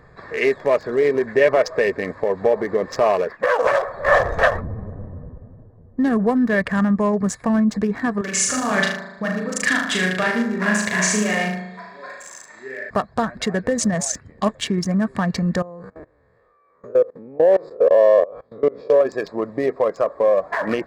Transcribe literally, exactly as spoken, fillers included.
It was really devastating for Bobby Gonzalez. No wonder Cannonball was found to be heavily scarred when he was captured by the U S P C A. But back to the business of choosing a fighting dog. The most uh, good choices would be, for example, Nick